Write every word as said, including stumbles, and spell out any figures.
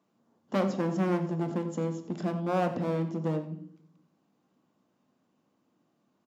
That's when some of the differences become more apparent to them.